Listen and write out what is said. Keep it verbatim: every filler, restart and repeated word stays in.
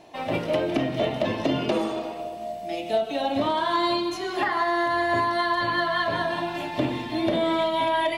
Make up your mind to have, not